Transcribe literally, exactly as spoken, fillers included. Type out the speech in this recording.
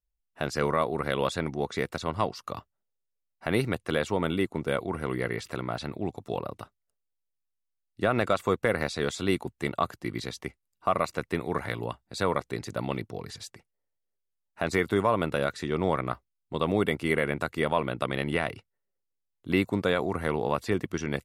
Hän seuraa urheilua sen vuoksi, että se on hauskaa. Hän ihmettelee Suomen liikunta- ja urheilujärjestelmää sen ulkopuolelta. Janne kasvoi perheessä, jossa liikuttiin aktiivisesti, harrastettiin urheilua ja seurattiin sitä monipuolisesti. Hän siirtyi valmentajaksi jo nuorena, mutta muiden kiireiden takia valmentaminen jäi. Liikunta ja urheilu ovat silti pysyneet